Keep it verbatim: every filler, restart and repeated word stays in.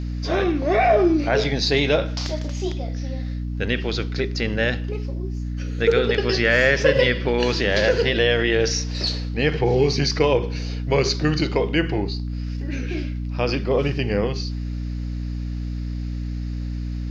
As you can see, look. The nipples have clipped in there. Nipples? They got nipples, yes, they're nipples, yeah, hilarious. Nipples, he's got, my scooter's got nipples. Has it got anything else?